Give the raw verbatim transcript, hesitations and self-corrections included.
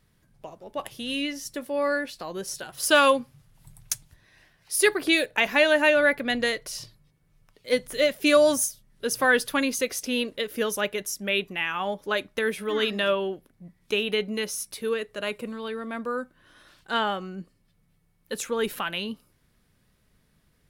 blah, blah, blah. He's divorced, all this stuff. So, super cute. I highly, highly recommend it. It, it feels, as far as twenty sixteen, it feels like it's made now. Like, there's really no datedness to it that I can really remember. Um, it's really funny.